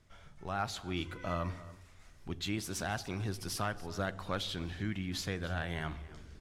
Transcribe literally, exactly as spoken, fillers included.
last week um, with Jesus asking his disciples that question, who do you say that I am?